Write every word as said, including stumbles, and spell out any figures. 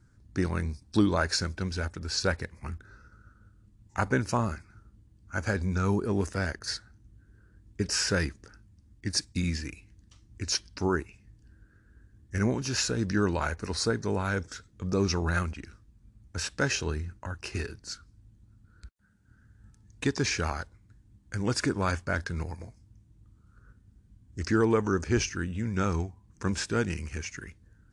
feeling flu-like symptoms after the second one. I've been fine. I've had no ill effects. It's safe. It's easy. It's free. And it won't just save your life. It'll save the lives of those around you, especially our kids. Get the shot, and let's get life back to normal. If you're a lover of history, you know from studying history